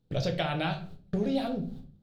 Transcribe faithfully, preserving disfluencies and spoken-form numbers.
ราชการนะรู้หรือยัง